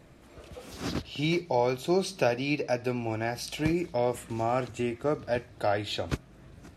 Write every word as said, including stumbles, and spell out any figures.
He also studied at the monastery of Mar Jacob at Kayshum.